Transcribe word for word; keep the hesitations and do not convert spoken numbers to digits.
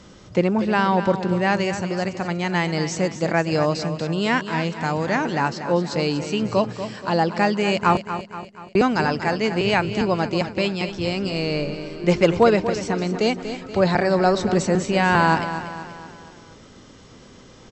Tenemos la oportunidad de saludar esta mañana en el set de Radio Sintonía, a esta hora, las once y cinco, al alcalde, al alcalde de Antigua, Matías Peña, quien eh, desde el jueves precisamente pues ha redoblado su presencia